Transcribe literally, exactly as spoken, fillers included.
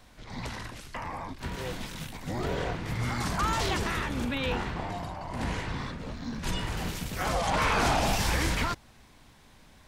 All you hand me!